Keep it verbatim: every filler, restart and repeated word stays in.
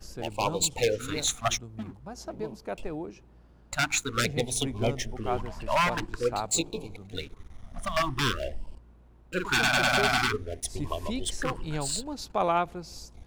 Celebramos o dia do domingo, mas sabemos que até hoje Touch the magnificent merchant blue arm significantly with a low bow. Se fixam em algumas palavras